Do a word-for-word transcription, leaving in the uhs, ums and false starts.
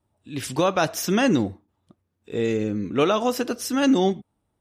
לפגוע בעצמנו, לא להרוס את עצמנו